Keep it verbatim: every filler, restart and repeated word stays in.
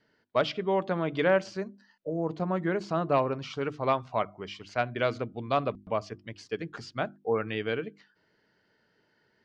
Başka bir ortama girersin, o ortama göre sana davranışları falan farklılaşır. Sen biraz da bundan da bahsetmek istedin kısmen o örneği vererek.